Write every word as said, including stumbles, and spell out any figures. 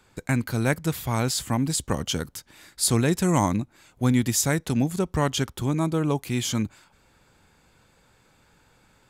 and collect the files from this project. So later on, when you decide to move the project to another location